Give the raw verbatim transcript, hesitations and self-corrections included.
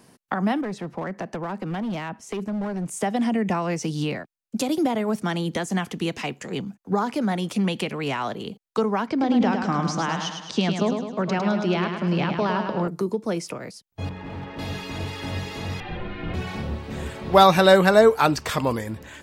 Our members report that the Rocket Money app saved them more than seven hundred dollars a year. Getting better with money doesn't have to be a pipe dream. Rocket Money can make it a reality. Go to rocketmoney.com slash cancel or download the app from the Apple App or Google Play stores. Well, hello, hello, and come on in.